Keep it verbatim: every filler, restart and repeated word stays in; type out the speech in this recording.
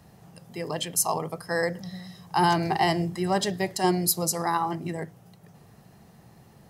the alleged assault would have occurred. Mm-hmm. um, and the alleged victims was around either